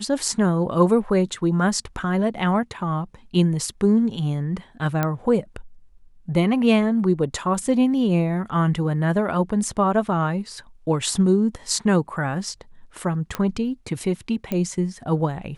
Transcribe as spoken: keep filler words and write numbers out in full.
of snow over which we must pilot our top in the spoon end of our whip. Then again we would toss it in the air onto another open spot of ice or smooth snow crust from twenty to fifty paces away.